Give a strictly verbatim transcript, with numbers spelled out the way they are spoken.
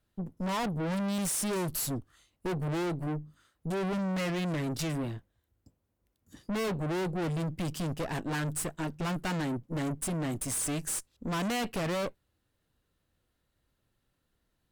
na ọ bụ onye isi otu egwuregwu duru mmeri Nigeria n'egwuregwu Olympic nke Atlanta Atlanta nineteen ninety-six ma na-ekere